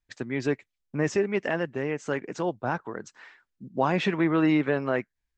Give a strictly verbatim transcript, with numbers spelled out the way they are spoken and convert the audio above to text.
to music. And they say to me at the end of the day, it's like it's all backwards. Why should we really even like